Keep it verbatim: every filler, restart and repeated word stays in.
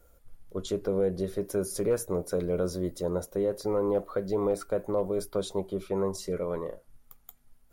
Учитывая дефицит средств на цели развития, настоятельно необходимо искать новые источники финансирования.